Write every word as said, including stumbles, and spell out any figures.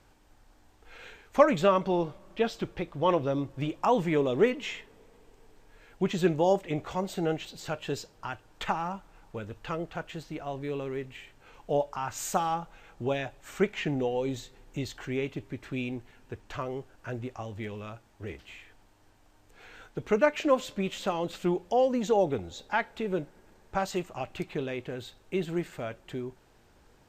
For example, just to pick one of them, the alveolar ridge, which is involved in consonants such as ata, where the tongue touches the alveolar ridge, or asa, where friction noise is created between the tongue and the alveolar ridge. The production of speech sounds through all these organs, active and passive articulators, is referred to